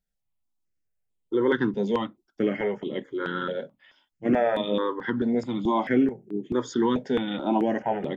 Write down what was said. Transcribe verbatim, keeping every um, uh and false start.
خلي بالك انت ذوقك طلع حلو في الاكل. وانا بحب الناس اللي ذوقها حلو، وفي نفس الوقت انا بعرف اعمل